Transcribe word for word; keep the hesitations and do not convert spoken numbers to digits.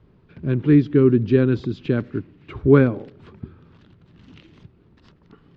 And please go to Genesis chapter twelve.